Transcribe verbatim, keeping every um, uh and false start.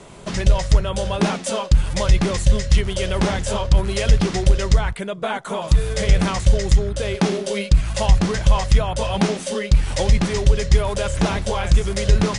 Off when I'm on my laptop. Money girl, Scoop, Jimmy in a rag top. Only eligible with a rack and a back off. Paying house calls all day, all week. Half Brit, half yard, but I'm all freak. Only deal with a girl that's likewise giving me the look